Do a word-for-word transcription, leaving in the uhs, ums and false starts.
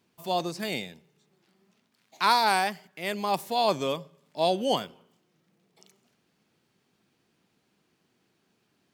Father's hand. I and my Father are one.